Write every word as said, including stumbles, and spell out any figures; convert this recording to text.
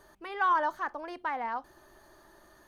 ไม่รอแล้วค่ะต้องรีบไปแล้ว